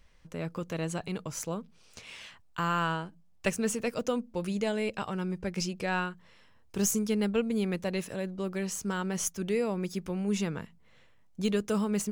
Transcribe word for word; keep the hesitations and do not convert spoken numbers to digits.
to je jako Tereza in Oslo. A tak jsme si tak o tom povídali a ona mi pak říká, prosím tě, neblbni, my tady v Elite Bloggers máme studio, my ti pomůžeme. Jdi do toho, my jsme